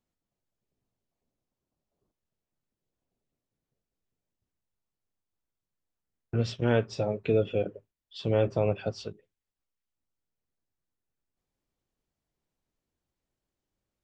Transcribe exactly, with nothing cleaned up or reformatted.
أنا سمعت عن كده فعلا، سمعت عن الحادثة دي.